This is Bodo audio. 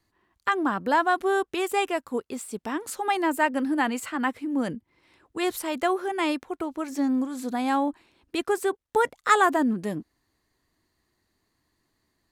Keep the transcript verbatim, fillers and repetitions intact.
आं माब्लाबाबो बे जायगाखौ इसिबां समायना जागोन होन्नानै सानाखैमोन। वेबसाइटआव होनाय फट'फोरजों रुजुनायाव बेखौ जोबोद आलादा नुदों!